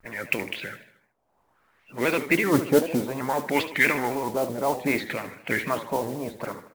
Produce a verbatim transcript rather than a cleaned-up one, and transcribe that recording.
а не о Турции. В этот период Черчилль занимал пост первого лорда-адмиралтейства, то есть морского министра.